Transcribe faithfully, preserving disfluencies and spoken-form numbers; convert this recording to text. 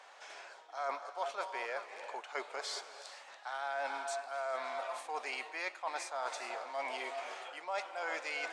Um, a bottle of beer called Hopus, and um, for the beer connoisseur among you, you might know the